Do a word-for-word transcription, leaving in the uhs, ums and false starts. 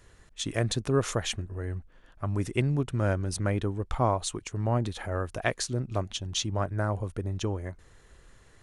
She entered the refreshment room, and with inward murmurs made a repast which reminded her of the excellent luncheon she might now have been enjoying.